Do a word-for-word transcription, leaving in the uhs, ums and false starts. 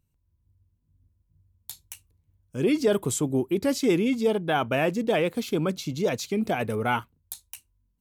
Rijiyar Kusugu ita ce rijiyar da Bayajidda ya kashe maciji a cikinta a Daura.